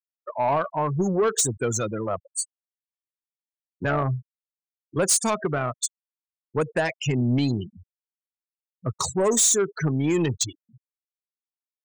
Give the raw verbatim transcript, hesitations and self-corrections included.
are or who works at those other levels. Now, let's talk about what that can mean. A closer community